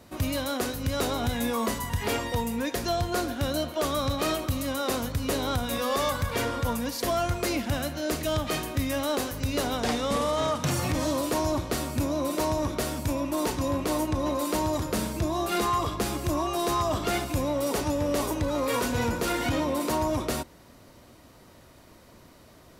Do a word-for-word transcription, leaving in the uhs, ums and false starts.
يا يا يو أمك دالن هدبان يا يا يو أمس فرمي هدكا يا يا يو مومو مومو مومو مومو مومو مومو مومو مومو مومو